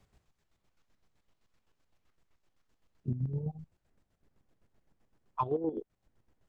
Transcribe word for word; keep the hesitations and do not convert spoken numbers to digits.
Hmm, Aku